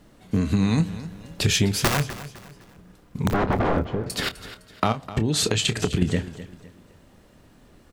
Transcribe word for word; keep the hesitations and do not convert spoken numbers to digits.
Mhm. Teším sa. A plus ešte kto príde.